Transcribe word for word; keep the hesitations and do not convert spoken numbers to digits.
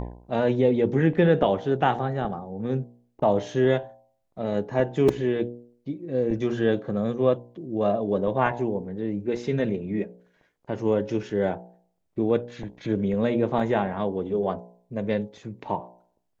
呃，也也不是跟着导师的大方向嘛。我们导师，呃，他就是呃，就是可能说我我的话是我们这一个新的领域，他说就是给我指指明了一个方向，然后我就往那边去跑。